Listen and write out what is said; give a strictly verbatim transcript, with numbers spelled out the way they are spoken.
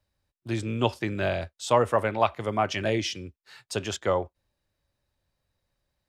There's nothing there. Sorry for having lack of imagination to just go,